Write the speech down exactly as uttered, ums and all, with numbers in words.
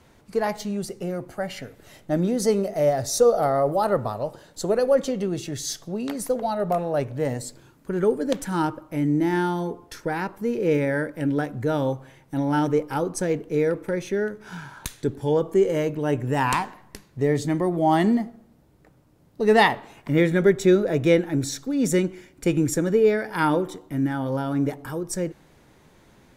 You can actually use air pressure. Now I'm using a, so, or a water bottle, so what I want you to do is you squeeze the water bottle like this, put it over the top, and now trap the air and let go, and allow the outside air pressure to pull up the egg like that. There's number one. Look at that. And here's number two. Again, I'm squeezing, taking some of the air out, and now allowing the outside